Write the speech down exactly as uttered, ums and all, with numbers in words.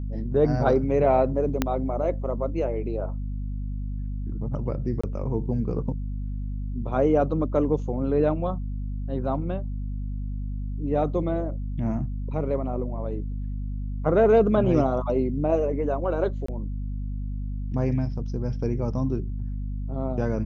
देख हाँ भाई, मेरे आज मेरे दिमाग में आ रहा है एक खुरापाती आइडिया। बात ही बताओ, हुक्म करो। भाई या तो मैं कल को फोन ले जाऊंगा एग्जाम में, या तो मैं हाँ फर्रे बना लूंगा भाई। फर्रे रे तो मैं नहीं भाई, बना रहा भाई, मैं लेके जाऊंगा डायरेक्ट फोन। भाई मैं सबसे बेस्ट तरीका बताऊं तो हाँ क्या करना